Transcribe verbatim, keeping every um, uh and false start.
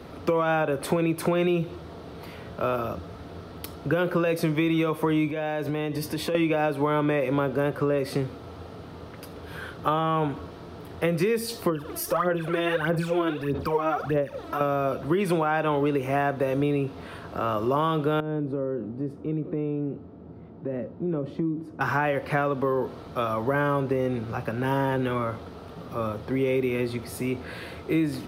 throw out a twenty twenty uh, gun collection video for you guys, man, just to show you guys where I'm at in my gun collection. Um, and just for starters, man, I just wanted to throw out that uh, reason why I don't really have that many uh, long guns or just anything that, you know, shoots a higher caliber uh, round than like a nine or uh, three eighty, as you can see, is